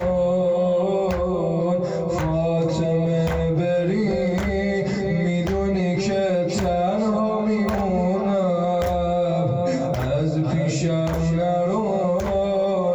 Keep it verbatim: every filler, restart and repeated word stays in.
خاتم بری میدونی که تنها میمونم از پیشم نرو